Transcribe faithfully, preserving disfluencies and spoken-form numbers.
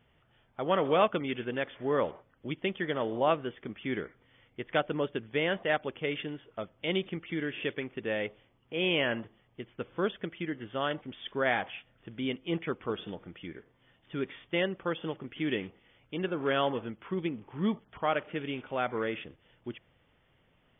I want to welcome you to the next world. We think you're going to love this computer. It's got the most advanced applications of any computer shipping today, and it's the first computer designed from scratch to be an interpersonal computer, to extend personal computing into the realm of improving group productivity and collaboration, which